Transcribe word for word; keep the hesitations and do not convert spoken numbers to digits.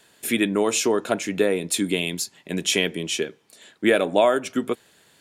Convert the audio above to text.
defeated North Shore Country Day in two games in the championship. We had a large group of